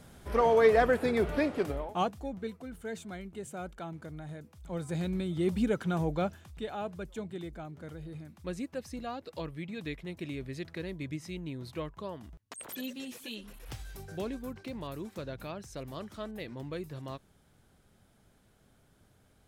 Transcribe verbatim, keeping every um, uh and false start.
Throw away everything you think you know. आपको बिल्कुल fresh mind के साथ काम करना है और जहन में ये भी रखना होगा कि आप बच्चों के लिए काम कर रहे हैं। मजीद तफसीलात और वीडियो देखने के लिए विजिट करें B B C news dot com. B B C Bollywood के मारूफ अदाकार सलमान खान ने मुंबई धमाका